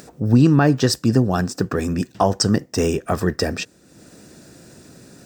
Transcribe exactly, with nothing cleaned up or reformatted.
we might just be the ones to bring the ultimate day of redemption.